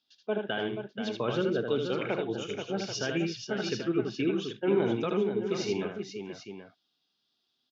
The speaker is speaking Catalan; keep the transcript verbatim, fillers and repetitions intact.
Per tant, disposen de tots els recursos necessaris per ser productius en un entorn d'oficina.